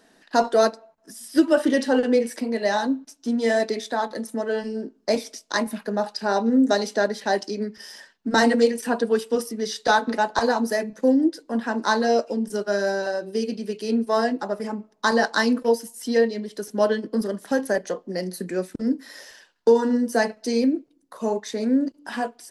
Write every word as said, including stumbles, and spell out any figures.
Habe dort super viele tolle Mädels kennengelernt, die mir den Start ins Modeln echt einfach gemacht haben, weil ich dadurch halt eben meine Mädels hatte, wo ich wusste, wir starten gerade alle am selben Punkt und haben alle unsere Wege, die wir gehen wollen, aber wir haben alle ein großes Ziel, nämlich das Modeln unseren Vollzeitjob nennen zu dürfen. Und seitdem Coaching hat